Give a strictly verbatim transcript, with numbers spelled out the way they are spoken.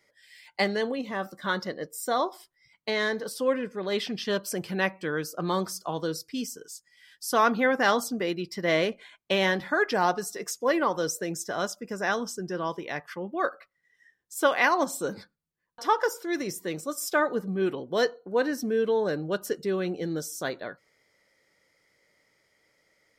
And then we have the content itself and assorted relationships and connectors amongst all those pieces. So I'm here with Allison Beatty today, and her job is to explain all those things to us because Allison did all the actual work. So Allison, talk us through these things. Let's start with Moodle. What what is Moodle and what's it doing in the CITR?